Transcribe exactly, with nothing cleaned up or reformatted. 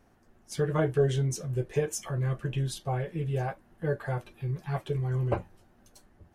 Certified versions of the Pitts are now produced by Aviat Aircraft in Afton, Wyoming.